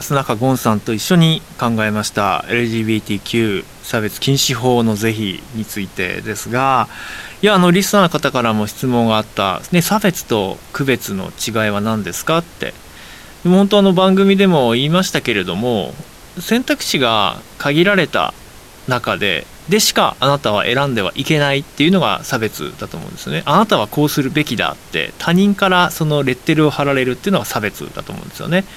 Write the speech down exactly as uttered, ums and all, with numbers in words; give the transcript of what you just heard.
須中ゴンさんと一緒に考えました エルジービーティーキュー 差別禁止法の是非についてですが、いやあのリスナーの方からも質問があった、ね、差別と区別の違いは何ですかって。でも本当あの番組でも言いましたけれども、選択肢が限られた中ででしかあなたは選んではいけないっていうのが差別だと思うんですね。あなたはこうするべきだって他人からそのレッテルを貼られるっていうのが差別だと思うんですよね。